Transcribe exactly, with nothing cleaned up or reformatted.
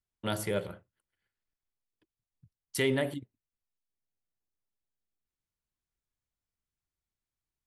una sierra. Che, Inaki,